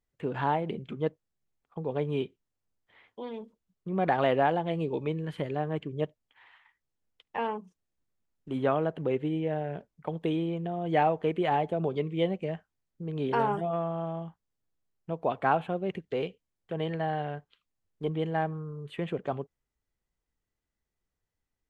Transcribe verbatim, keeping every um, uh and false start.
thứ hai đến chủ nhật không có ngày nghỉ. Ừ. Nhưng mà đáng lẽ ra là ngày nghỉ của mình là sẽ là ngày chủ nhật. À. Lý do là bởi vì uh, công ty nó giao ca pê i cho mỗi nhân viên ấy kìa, mình nghĩ là à. nó nó quá cao so với thực tế, cho nên là nhân viên làm xuyên suốt cả một